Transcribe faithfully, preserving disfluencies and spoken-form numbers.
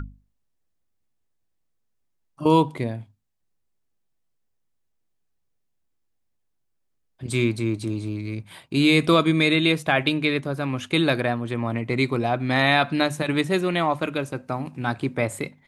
Okay. जी जी जी जी जी, ये तो अभी मेरे लिए स्टार्टिंग के लिए थोड़ा सा मुश्किल लग रहा है मुझे। मॉनेटरी कोलैब मैं अपना सर्विसेज उन्हें ऑफर कर सकता हूँ, ना कि पैसे।